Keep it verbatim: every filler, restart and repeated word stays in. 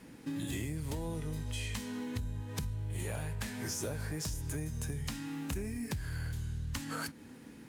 Ліворуч, як захистити тих, хто